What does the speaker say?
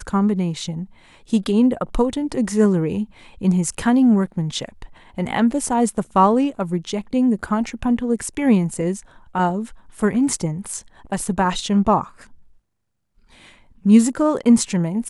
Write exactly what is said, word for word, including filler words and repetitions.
combination, he gained a potent auxiliary in his cunning workmanship, and emphasized the folly of rejecting the contrapuntal experiences of, for instance, a Sebastian Bach. Musical instruments